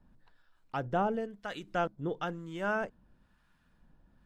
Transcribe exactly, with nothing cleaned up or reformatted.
Adalen ta ita no anya